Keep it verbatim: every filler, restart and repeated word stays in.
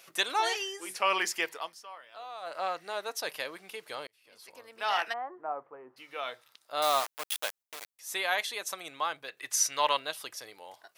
Didn't I? Please. We totally skipped it. I'm sorry. Uh, uh, no, that's okay. We can keep going if you guys want. Is it gonna be no, Batman? No, please. You go. Uh, what should I... See, I actually had something in mind, but it's not on Netflix anymore.